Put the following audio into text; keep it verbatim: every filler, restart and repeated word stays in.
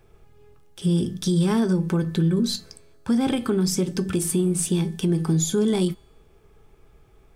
que, guiado por tu luz, pueda reconocer tu presencia que me consuela y